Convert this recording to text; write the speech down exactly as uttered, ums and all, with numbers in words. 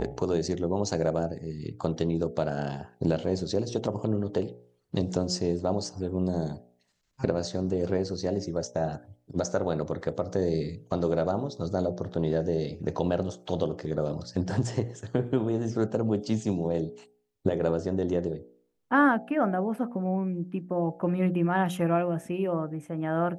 puedo decirlo, vamos a grabar eh, contenido para las redes sociales. Yo trabajo en un hotel, entonces vamos a hacer una grabación de redes sociales y va a estar, va a estar bueno, porque aparte de cuando grabamos nos dan la oportunidad de, de comernos todo lo que grabamos. Entonces voy a disfrutar muchísimo el, la grabación del día de hoy. Ah, ¿qué onda? ¿Vos sos como un tipo community manager o algo así, o diseñador